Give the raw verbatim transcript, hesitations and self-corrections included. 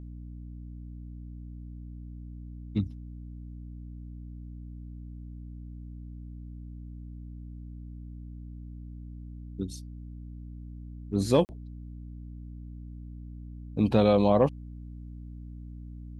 إمم. بالض بالضبط. أنت لا ما أعرفش